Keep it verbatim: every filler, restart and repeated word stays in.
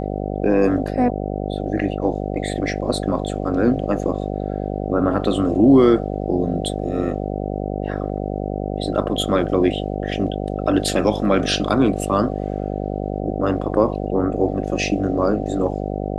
Ähm, okay. Es hat wirklich auch extrem Spaß gemacht zu angeln, einfach weil man hat da so eine Ruhe und äh, ja, wir sind ab und zu mal, glaube ich, bestimmt alle zwei Wochen mal ein bisschen angeln gefahren mit meinem Papa und auch mit verschiedenen Mal. Wir sind auch